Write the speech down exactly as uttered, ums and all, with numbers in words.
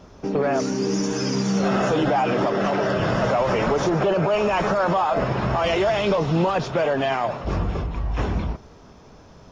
The ramp. So you've added a couple of okay, which is going to bring that curve up. Oh yeah, your angle's much better now.